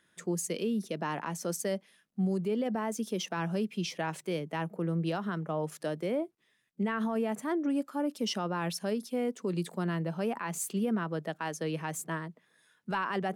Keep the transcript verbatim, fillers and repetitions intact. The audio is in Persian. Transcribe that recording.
توسعه‌ای که بر اساس مدل بعضی کشورهای پیشرفته در کلمبیا هم راه افتاده، نهایتاً روی کار کشاورزهایی که تولید کننده های اصلی مواد غذایی هستند و البته